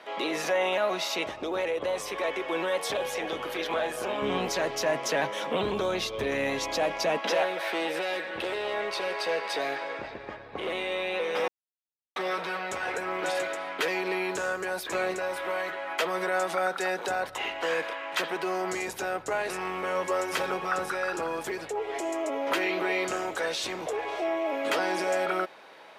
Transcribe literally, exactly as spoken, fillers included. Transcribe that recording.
Dizem oh shit, no Eredance fica tipo no headshot. Sinto que fiz mais um cha-cha-cha. Um, dois, três, cha-cha-cha. Quem fiz again, cha-cha-cha. Yeah. Lately na minha sprite, tamo a gravar até tarde. Trap do mister Price, meu banzelo, banzelo ouvido. Green, green no cachimbo, mais zero.